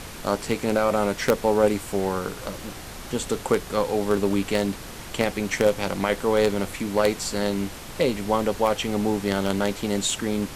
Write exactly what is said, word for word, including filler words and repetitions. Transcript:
uh, taking it out on a trip already for uh, just a quick uh, over the weekend camping trip. Had a microwave and a few lights, and hey, wound up watching a movie on a nineteen inch screen